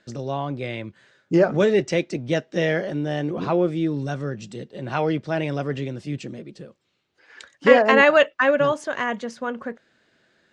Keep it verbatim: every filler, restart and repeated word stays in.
was the long game. Yeah. What did it take to get there? And then how have you leveraged it? And how are you planning on leveraging in the future maybe too? Yeah. And, and I would, I would yeah. also add just one quick